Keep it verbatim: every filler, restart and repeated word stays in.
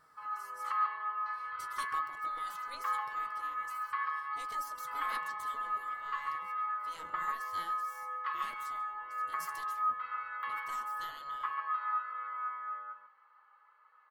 To keep up with the most recent podcasts, you can subscribe to Tell Me More Live via R S S, iTunes, and Stitcher, if that's not enough.